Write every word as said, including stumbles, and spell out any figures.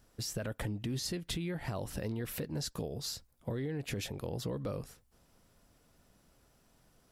that are conducive to your health and your fitness goals, or your nutrition goals, or both,